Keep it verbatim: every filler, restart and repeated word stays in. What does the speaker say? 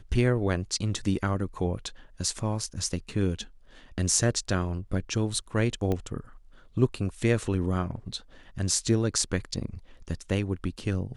The pair went into the outer court as fast as they could, and sat down by Jove's great altar, looking fearfully round, and still expecting that they would be killed.